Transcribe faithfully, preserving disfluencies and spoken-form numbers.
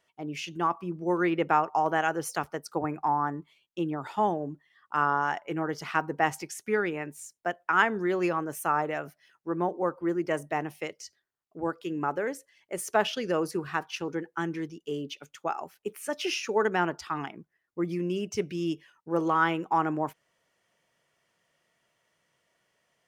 and you should not be worried about all that other stuff that's going on in your home uh, in order to have the best experience. But I'm really on the side of remote work really does benefit working mothers, especially those who have children under the age of twelve. It's such a short amount of time where you need to be relying on a more